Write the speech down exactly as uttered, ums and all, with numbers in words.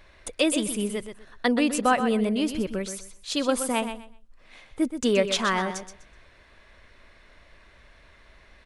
Izzy sees it and reads about me in the newspapers, she will say, "The dear child."